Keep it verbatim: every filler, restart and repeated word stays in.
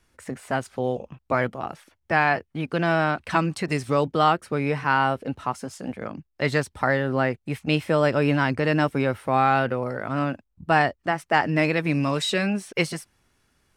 successful party boss, that you're gonna come to these roadblocks where you have imposter syndrome. It's just part of like, you may feel like, oh, you're not good enough or you're a fraud or, I don't, but that's that negative emotions. It's just